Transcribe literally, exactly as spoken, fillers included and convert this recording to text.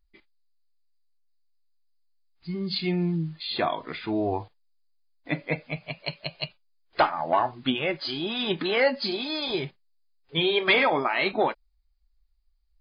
金星笑着说：“嘿嘿嘿嘿嘿嘿，大王别急，别急，你没有来过。”